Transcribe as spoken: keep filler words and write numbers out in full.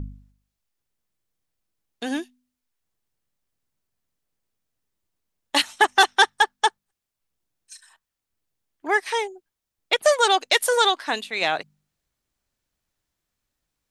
Mhm. We're kind it's a little it's a little country out